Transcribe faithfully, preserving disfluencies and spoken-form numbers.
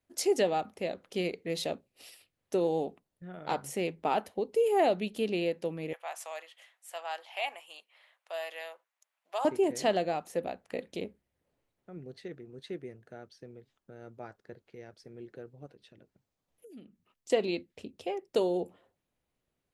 अच्छे जवाब थे आपके ऋषभ। तो हाँ। आपसे बात होती है, अभी के लिए तो मेरे पास और सवाल है नहीं, पर बहुत ही ठीक है। अच्छा लगा आपसे बात करके। हाँ, मुझे भी मुझे भी इनका आपसे मिल अ, बात करके आपसे मिलकर बहुत अच्छा लगा। हम्म, चलिए ठीक है तो